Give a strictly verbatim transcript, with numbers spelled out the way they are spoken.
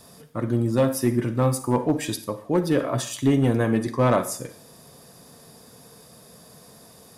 организации гражданского общества в ходе осуществления нами Декларации.